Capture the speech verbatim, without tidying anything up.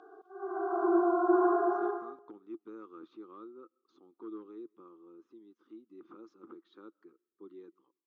Certains conipères chirales sont colorés par symétrie des faces avec chaque polyèdre.